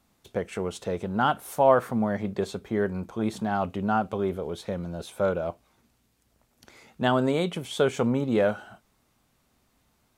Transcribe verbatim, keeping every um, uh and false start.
This picture was taken not far from where he disappeared, and police now do not believe it was him in this photo. Now, in the age of social media,